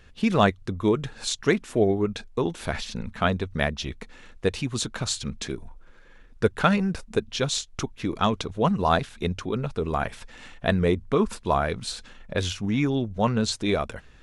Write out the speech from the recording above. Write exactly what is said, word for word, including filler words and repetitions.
He liked the good, straightforward, old-fashioned kind of magic that he was accustomed to, the kind that just took you out of one life into another life and made both lives as real one as the other.